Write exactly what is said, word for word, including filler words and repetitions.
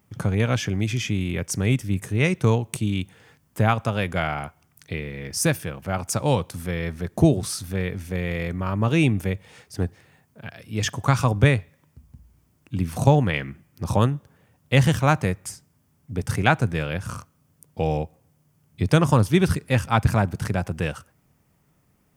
קריירה של מישהי שהיא עצמאית והיא קריאטור, כי תיארת רגע אה, ספר והרצאות ו- וקורס ו- ומאמרים, ו- זאת אומרת, יש כל כך הרבה לבחור מהם, נכון? איך החלטת בתחילת הדרך, או יותר נכון, עזבי בתח... איך את החלטת בתחילת הדרך,